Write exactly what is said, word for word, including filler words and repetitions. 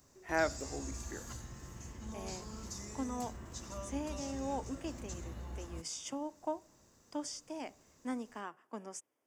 have the Holy Spirit. この聖霊を受けているっていう証拠として何かこの